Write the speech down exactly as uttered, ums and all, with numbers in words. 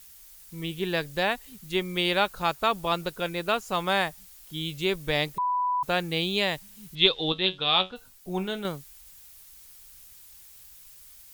मिगी लगदा ऐ जे मेरा खाता बंद करने दा समां ऐ की जे बैंक गी पता नेईं ऐ जे ओह्दे गाह्क कु'न न।